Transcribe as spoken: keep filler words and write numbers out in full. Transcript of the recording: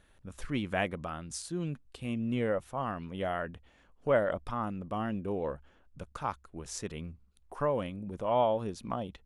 The three vagabonds soon came near a farm-yard, where, upon the barn door, the cock was sitting, crowing with all his might.